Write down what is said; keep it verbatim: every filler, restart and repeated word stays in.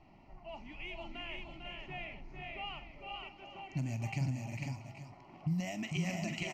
Nem érdekel, nem érdekel. Nem érdekel.